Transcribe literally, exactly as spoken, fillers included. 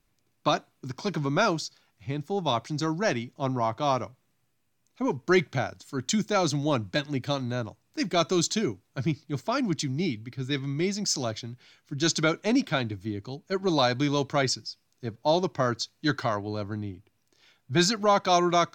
But with the click of a mouse, a handful of options are ready on Rock Auto. How about brake pads for a two thousand one Bentley Continental? They've got those too. I mean, you'll find what you need because they have amazing selection for just about any kind of vehicle at reliably low prices. They have all the parts your car will ever need. Visit rock auto dot